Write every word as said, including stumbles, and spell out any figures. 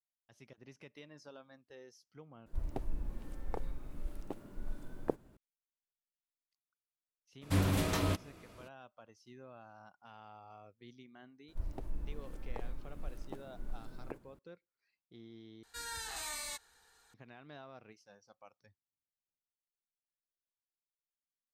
La cicatriz que tiene solamente es pluma. Sí, me parece que fuera parecido a, a Billy Mandy. Digo, que fuera parecido a, a Harry Potter. Y en general me daba risa esa parte.